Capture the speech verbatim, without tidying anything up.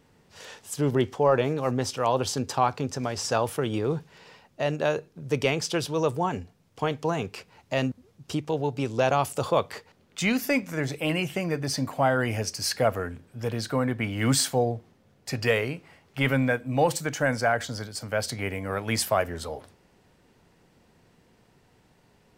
through reporting or Mister Alderson talking to myself or you, and uh, the gangsters will have won, point blank, and people will be let off the hook. Do you think that there's anything that this inquiry has discovered that is going to be useful today, given that most of the transactions that it's investigating are at least five years old?